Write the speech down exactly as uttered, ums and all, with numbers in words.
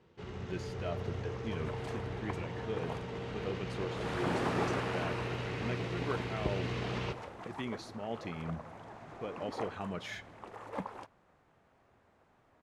this stuff, to, you know, to the degree that I could with open source tools and things like that. And I can remember how it being a small team, but also how much